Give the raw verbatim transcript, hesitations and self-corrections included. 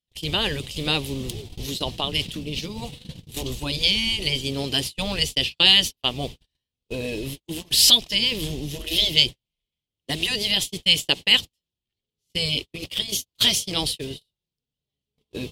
climat. Le climat, vous, vous en parlez tous les jours, vous le voyez, les inondations, les sécheresses, enfin bon, euh, vous, vous le sentez, vous, vous le vivez. La biodiversité, sa perte, c'est une crise très silencieuse. Euh,